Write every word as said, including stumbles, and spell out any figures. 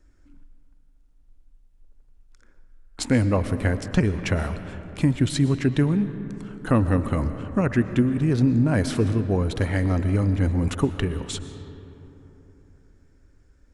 Stand off a cat's tail, child. Can't you see what you're doing? Come, come, come. Roderick Dhu, it isn't nice for little boys to hang on to young gentlemen's coattails.